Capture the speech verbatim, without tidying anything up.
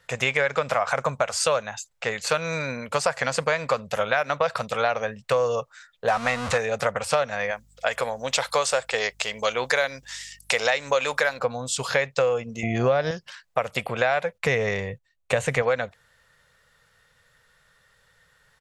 que tiene que ver con trabajar con personas, que son cosas que no se pueden controlar, no puedes controlar del todo la mente de otra persona, digamos. Hay como muchas cosas que, que involucran, que la involucran como un sujeto individual, particular, que, que hace que, bueno,